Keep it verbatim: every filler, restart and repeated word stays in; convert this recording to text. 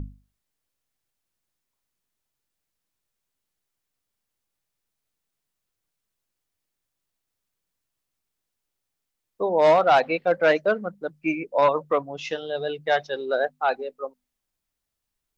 तो और आगे का ट्राई कर, मतलब कि और प्रमोशन लेवल क्या चल रहा है आगे।